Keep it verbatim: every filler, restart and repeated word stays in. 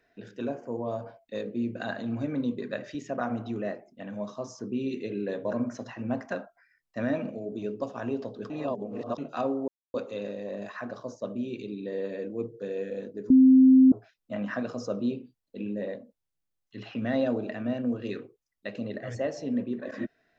الاختلاف هو بيبقى المهم ان بيبقى فيه سبع مديولات، يعني هو خاص بالبرامج سطح المكتب، تمام، وبيضاف عليه تطبيقيه او حاجه خاصه بالويب يعني حاجه خاصه بالحمايه والامان وغيره، لكن الاساسي ان بيبقى فيه